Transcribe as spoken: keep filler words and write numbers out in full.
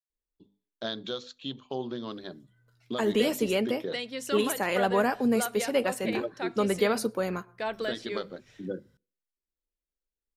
Al día siguiente, Lisa elabora una especie de gaceta donde lleva su poema.